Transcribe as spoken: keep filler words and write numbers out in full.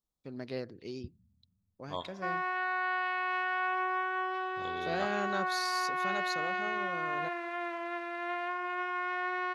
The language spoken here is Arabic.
في المجال إيه، آه. وهكذا يعني. يعني لأ. فأنا بص فأنا بصراحة لأ.